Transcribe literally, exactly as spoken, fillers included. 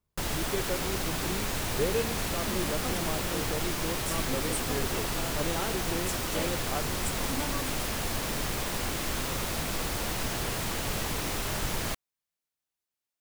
ક્રિકેટરની પુત્રી વેરેનિક્સ કાપડી લગ્ન માટે તેની કોર્ટમાં પ્રવેશ મેળવ્યો અને આ રીતે તેણે ભાગ